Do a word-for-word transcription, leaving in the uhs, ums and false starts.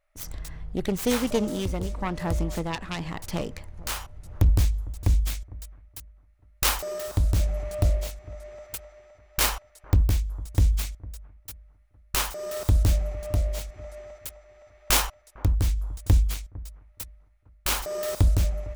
You can see we didn't use any quantizing for that hi-hat take.